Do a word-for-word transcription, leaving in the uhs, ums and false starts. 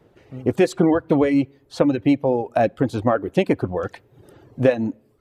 If this can work the way some of the people at Princess Margaret think it could work, then